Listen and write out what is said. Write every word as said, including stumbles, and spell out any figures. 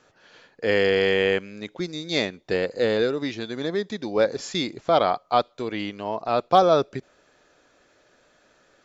E quindi niente, eh, l'Eurovision duemilaventidue si farà a Torino, al Palal